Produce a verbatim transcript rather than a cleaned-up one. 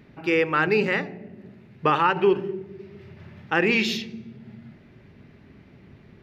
के मानी हैं बहादुर, अरीश,